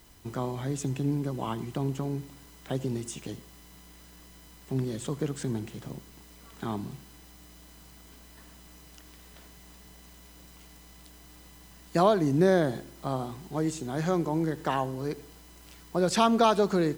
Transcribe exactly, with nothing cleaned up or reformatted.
能夠喺聖經嘅話語當中睇見你自己。奉耶穌基督聖名祈禱，阿們。有一年呢，啊，我以前喺香港嘅教會，我就參加咗佢哋